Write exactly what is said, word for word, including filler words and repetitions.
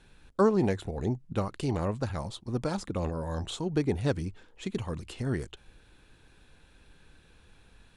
Early next morning, Dot came out of the house with a basket on her arm so big and heavy she could hardly carry it.